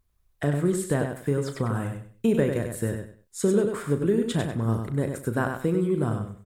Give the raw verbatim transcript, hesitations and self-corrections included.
Every step feels fly. eBay gets it. So look for the blue check mark next to that thing you love.